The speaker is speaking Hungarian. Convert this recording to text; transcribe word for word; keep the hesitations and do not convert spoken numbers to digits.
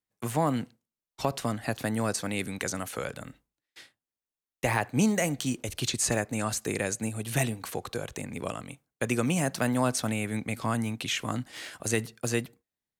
van hatvan, hetven, nyolcvan évünk ezen a földön. Tehát mindenki egy kicsit szeretné azt érezni, hogy velünk fog történni valami. Pedig a mi hetven-nyolcvan évünk, még ha annyink is van, az egy, az egy